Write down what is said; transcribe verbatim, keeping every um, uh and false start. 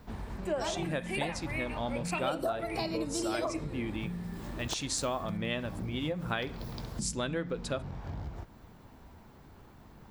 She had fancied him almost godlike in both size and beauty, and she saw a man of medium height, slender but tough.